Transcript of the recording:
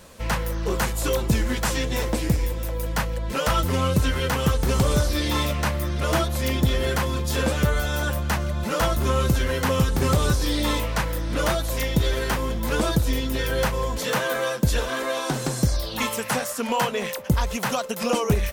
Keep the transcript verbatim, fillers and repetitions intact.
It's a testimony, I give God the glory.